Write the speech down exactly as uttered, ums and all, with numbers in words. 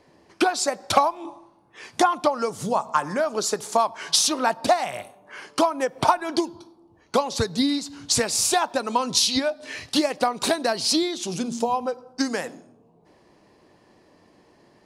que cet homme, quand on le voit à l'œuvre cette forme sur la terre, qu'on n'ait pas de doute, qu'on se dise, c'est certainement Dieu qui est en train d'agir sous une forme humaine.